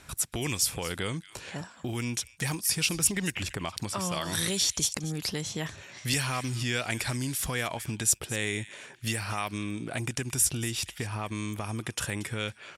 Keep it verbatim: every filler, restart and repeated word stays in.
Bonusfolge. Ja. Und wir haben uns hier schon ein bisschen gemütlich gemacht, muss ich oh, sagen. Richtig gemütlich, ja. Wir haben hier ein Kaminfeuer auf dem Display, wir haben ein gedimmtes Licht, wir haben warme Getränke